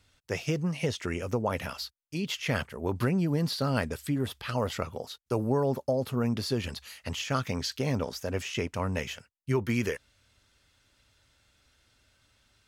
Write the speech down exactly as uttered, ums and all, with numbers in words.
The Hidden History of the White House. Each chapter will bring you inside the fierce power struggles, the world-altering decisions, and shocking scandals that have shaped our nation. You'll be there.